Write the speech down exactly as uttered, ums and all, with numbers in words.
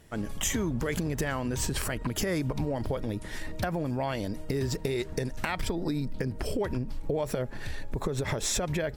Two, breaking it down, this is Frank McKay, but more importantly, Evelyn Ryan is a, an absolutely important author because of her subject